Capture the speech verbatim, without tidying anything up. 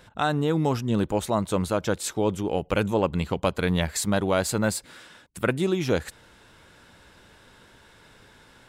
a neumožnili poslancom začať schôdzu o predvolebných opatreniach Smeru a es en es. Tvrdili, že